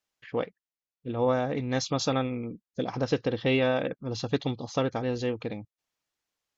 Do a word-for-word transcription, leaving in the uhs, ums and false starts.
شوية، اللي هو الناس مثلا في الأحداث التاريخية فلسفتهم اتأثرت عليها ازاي وكده يعني.